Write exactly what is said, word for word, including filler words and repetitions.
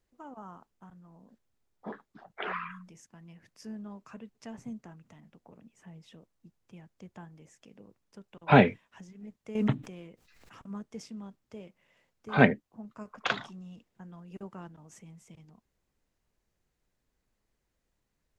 ヨガはあの何ですかね、普通のカルチャーセンターみたいなところに最初行ってやってたんですけど、ちょっと始めてみてハマってしまって、で、はい、本格的にあのヨガの先生の